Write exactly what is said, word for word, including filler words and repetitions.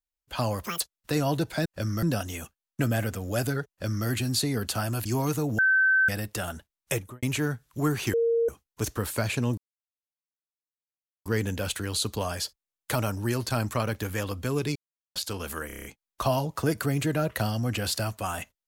power plants, they all depend on you. No matter the weather, emergency, or time of, you're the one to get it done. At Grainger, we're here with professional grade industrial supplies. Count on real-time product availability, delivery. Call, click Grainger dot com, or just stop by.